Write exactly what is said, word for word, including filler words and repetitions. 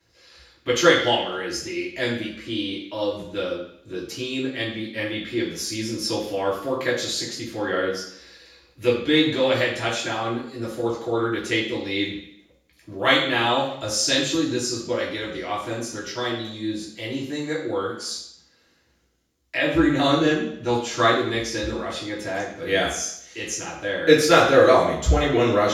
But Trey Palmer is the M V P of the, the team, M V P of the season so far. Four catches, sixty-four yards. The big go-ahead touchdown in the fourth quarter to take the lead. Right now, essentially, this is what I get of the offense. They're trying to use anything that works. Every now and then, they'll try to mix in the rushing attack, but yeah. it's, it's not there. It's not there at all. I mean, twenty-one rush.